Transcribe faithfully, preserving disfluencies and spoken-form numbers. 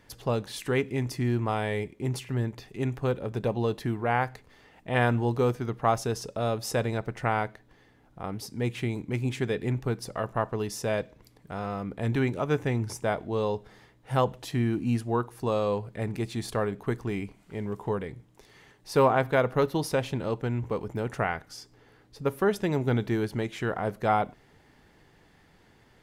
It's plugged straight into my instrument input of the double oh two rack, and we'll go through the process of setting up a track, um, making, making sure that inputs are properly set, um, and doing other things that will help to ease workflow and get you started quickly in recording. So I've got a Pro Tools session open but with no tracks. So the first thing I'm going to do is make sure I've got